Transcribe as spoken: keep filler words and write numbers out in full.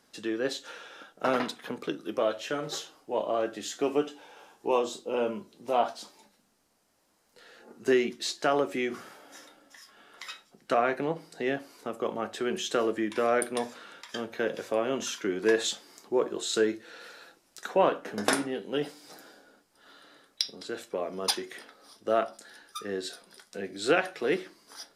to do this, and completely by chance what I discovered was um, that the Stellaview diagonal here, I've got my two inch Stellaview diagonal. Okay, if I unscrew this, what you'll see quite conveniently, as if by magic, that is exactly